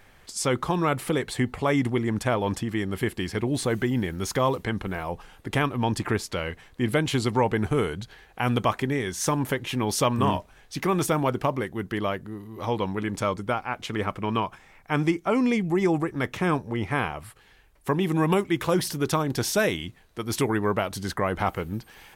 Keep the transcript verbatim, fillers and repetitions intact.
So Conrad Phillips, who played William Tell on T V in the fifties, had also been in The Scarlet Pimpernel, The Count of Monte Cristo, The Adventures of Robin Hood, and The Buccaneers, some fictional, some not. Mm. So you can understand why the public would be like, hold on, William Tell, did that actually happen or not? And the only real written account we have from even remotely close to the time to say that the story we're about to describe happened